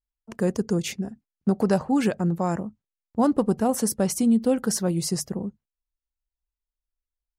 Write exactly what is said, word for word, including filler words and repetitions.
Это точно. Но куда хуже Анвару. Он попытался спасти не только свою сестру,